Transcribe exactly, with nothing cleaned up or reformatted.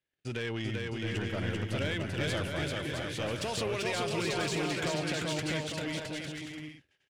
Today we today we drink on air. Today today is our Friday. So it's also one of the opportunities when you call text tweet.